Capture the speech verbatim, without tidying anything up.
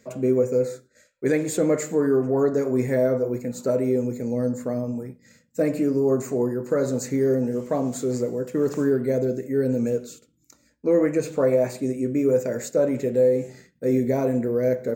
to be with us. We thank you so much for your word that we have, that we can study and we can learn from. We thank you, Lord, for your presence here and your promises that where two or three are gathered, that you're in the midst. Lord, we just pray, ask you that you be with our study today, that you guide and direct. I